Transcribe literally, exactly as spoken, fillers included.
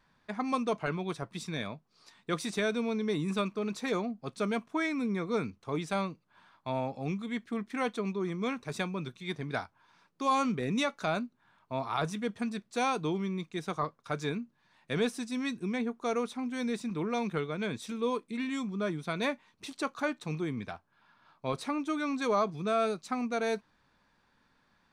한 번 더 발목을 잡히시네요. 역시 제아드모님의 인선 또는 채용, 어쩌면 포획 능력은 더 이상 어, 언급이 필요할 정도임을 다시 한번 느끼게 됩니다. 또한 매니악한 어, 아집의 편집자 노우미님께서 가, 가진 엠에스지 및 음향 효과로 창조해내신 놀라운 결과는 실로 인류 문화유산에 필적할 정도입니다. 어, 창조경제와 문화 창달의